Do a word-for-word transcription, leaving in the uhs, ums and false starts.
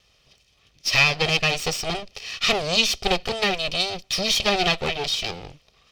작은 애가 있었으면 한 이십 분에 끝날 일이 두 시간이나 걸렸슈.